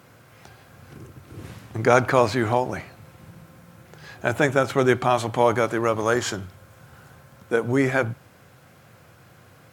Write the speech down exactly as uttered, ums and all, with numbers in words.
And God calls you holy. I think that's where the Apostle Paul got the revelation that we have